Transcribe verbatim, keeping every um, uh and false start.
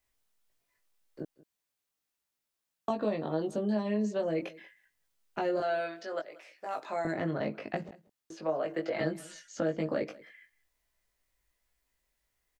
A lot going on sometimes, but, like, I loved, like, that part and, like, I th first of all, like, the dance, so I think, like